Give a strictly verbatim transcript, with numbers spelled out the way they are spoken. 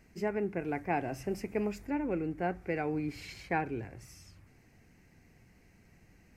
javen per la cara, sense que mostrara voluntat per a uixar-les.